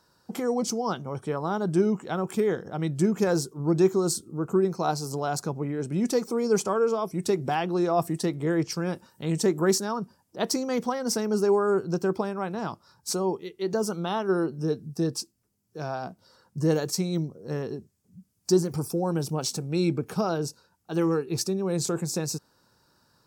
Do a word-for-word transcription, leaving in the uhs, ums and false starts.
I don't care which one, North Carolina, Duke, I don't care. I mean, Duke has ridiculous recruiting classes the last couple of years, but you take three of their starters off, you take Bagley off, you take Gary Trent, and you take Grayson Allen, that team ain't playing the same as they were, that they're playing right now. So it, it doesn't matter that, that, uh, that a team uh, doesn't perform as much to me because there were extenuating circumstances.